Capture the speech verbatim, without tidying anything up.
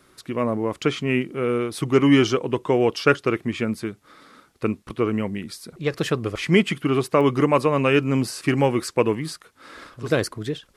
Skiwana była wcześniej, sugeruje, że od około trzech czterech miesięcy ten potem miał miejsce. Jak to się odbywa? Śmieci, które zostały gromadzone na jednym z firmowych składowisk. W Gdańsku gdzieś?